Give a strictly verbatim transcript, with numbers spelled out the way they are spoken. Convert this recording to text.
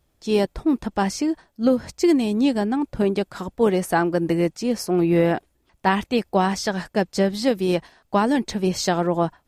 Jie Tong Tabashi Lu Jigni Niga Nang Tunja Kakburi Samgandiga Ji Song Yu. Darti Gua Shig Gab Jibjivi Gualun Chivi Shigru